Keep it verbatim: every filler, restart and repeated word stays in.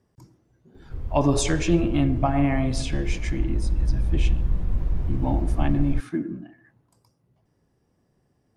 Although searching in binary search trees is efficient, you won't find any fruit in there.